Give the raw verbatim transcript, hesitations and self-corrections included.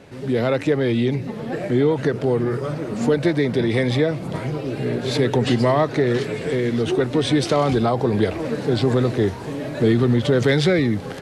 Viajar aquí a Medellín, me dijo que por fuentes de inteligencia eh, se confirmaba que eh, los cuerpos sí estaban del lado colombiano. Eso fue lo que me dijo el ministro de Defensa y